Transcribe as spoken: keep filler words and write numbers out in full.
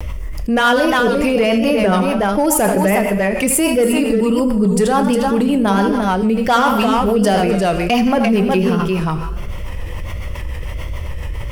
ਨਾਲੇ ਉੱਥੇ ਰਹਿੰਦੇ ਦਾ ਹੋ ਸਕਦਾ ਹੈ ਕਿਸੇ ਗਰੀਬ ਗੁਰੂ ਗੁਜਰਾਂ ਦੀ ਕੁੜੀ ਨਾਲ ਨਾਲ ਨਿਕਾਹ ਵੀ ਹੋ ਜਾਵੇ। ਅਹਿਮਦ ਨੇ ਕਿਹਾ।